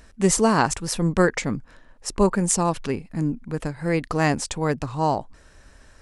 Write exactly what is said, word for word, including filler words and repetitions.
This last was from Bertram, spoken softly and with a hurried glance toward the hall.